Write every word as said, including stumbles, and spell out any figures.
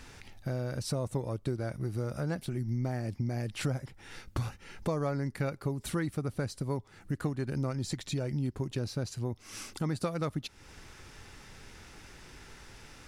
Uh, so I thought I'd do that with uh, an absolutely mad, mad track by, by Roland Kirk called Three for the Festival, recorded at nineteen sixty-eight Newport Jazz Festival. And we started off with